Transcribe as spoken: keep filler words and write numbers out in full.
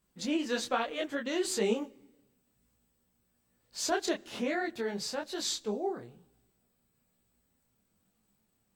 Jesus by introducing such a character and such a story.